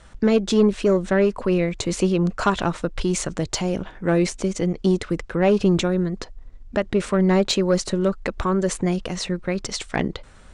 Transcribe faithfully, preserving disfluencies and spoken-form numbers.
made Jean feel very queer to see him cut off a piece of the tail, roast it, and eat with great enjoyment. But before night she was to look upon the snake as her greatest friend.